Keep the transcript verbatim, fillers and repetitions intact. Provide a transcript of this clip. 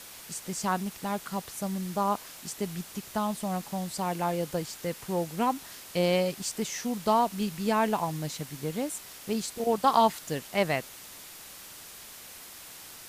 işte şenlikler kapsamında işte bittikten sonra konserler ya da işte program e, işte şurada bir, bir yerle anlaşabiliriz ve işte orada after, evet.